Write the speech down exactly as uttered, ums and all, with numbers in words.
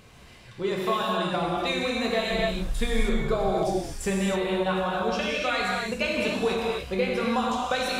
We have finally done. We do win the game, two goals to nil in that one. And we'll show you guys, the games are quick, the games are much, basically